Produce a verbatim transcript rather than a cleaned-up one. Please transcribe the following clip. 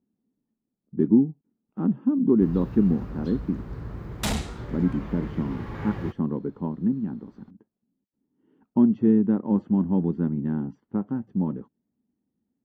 بگو الحمدلله که معترفی، ولی بیشترشان عقلشان را به کار نمی اندازند. آنچه در آسمان ها و زمین است فقط مال